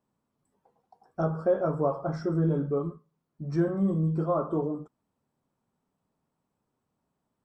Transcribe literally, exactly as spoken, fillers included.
Après avoir achevé l'album, Johnny émigra à Toronto.